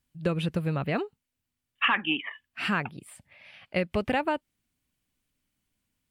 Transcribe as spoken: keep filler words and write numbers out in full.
Dobrze to wymawiam? Haggis. Haggis. Potrawa